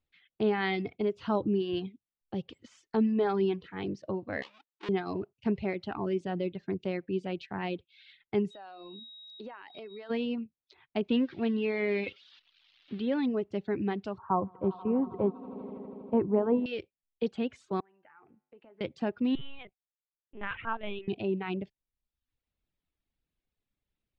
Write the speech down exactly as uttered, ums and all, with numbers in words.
And, and it's helped me like a million times over, you know, compared to all these other different therapies I tried. And so, yeah, it really, I think when you're dealing with different mental health issues, it's, it really, it takes slowing down, because it took me not having a nine to